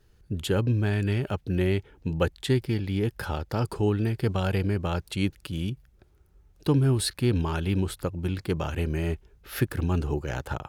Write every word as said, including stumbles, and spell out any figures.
جب میں نے اپنے بچے کے لیے کھاتہ کھولنے کے بارے میں بات چیت کی تو میں اس کے مالی مستقبل کے بارے میں فکر مند ہو گیا تھا۔